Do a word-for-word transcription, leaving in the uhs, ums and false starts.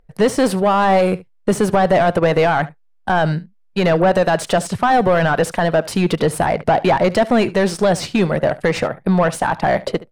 this is why this is why they are the way they are. Um, you know, whether that's justifiable or not is kind of up to you to decide. But yeah, it definitely, there's less humor there for sure, and more satire to,